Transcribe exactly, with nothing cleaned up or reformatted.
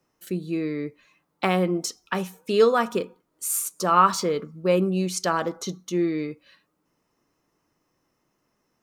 for you. And I feel like it started when you started to do